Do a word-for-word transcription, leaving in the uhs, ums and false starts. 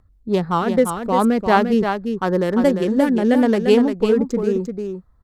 என் hard disk format ஆகி அதுல இருந்த எல்லா நல்ல நல்ல கேமும் போயிடுச்சுடி.